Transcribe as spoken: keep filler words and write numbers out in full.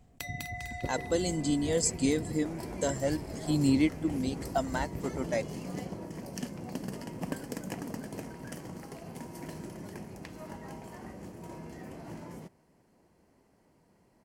Apple engineers gave him the help he needed to make a Mac prototype.